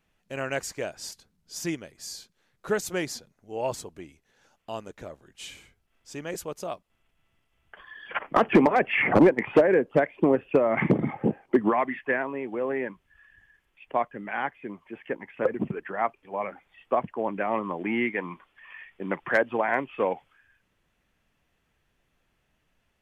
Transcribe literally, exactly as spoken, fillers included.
And our next guest, C-Mace, Chris Mason, will also be on the coverage. C-Mace, what's up? Not too much. I'm getting excited texting with uh, big Robbie Stanley, Willie, and just talk to Max and just getting excited for the draft. There's a lot of stuff going down in the league and in the Preds land, so